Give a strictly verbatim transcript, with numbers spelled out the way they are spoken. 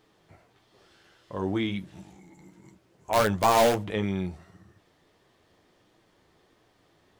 or we are involved in